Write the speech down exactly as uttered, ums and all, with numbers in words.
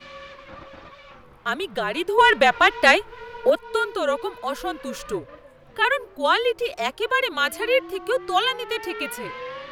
আমি গাড়ি ধোয়ার ব্যাপারটায় অত্যন্ত রকম অসন্তুষ্ট কারণ কোয়ালিটি একেবারে মাঝারির থেকেও তলানিতে ঠেকেছে।